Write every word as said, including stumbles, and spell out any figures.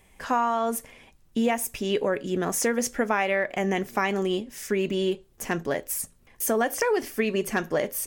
calls, E S P or email service provider, and then finally freebie templates. So let's start with freebie templates.